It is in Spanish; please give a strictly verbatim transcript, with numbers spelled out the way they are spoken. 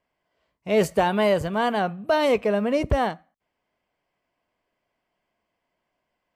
Esta media semana, vaya que la menita